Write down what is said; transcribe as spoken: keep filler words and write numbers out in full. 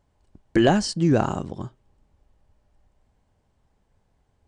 Place du Havre.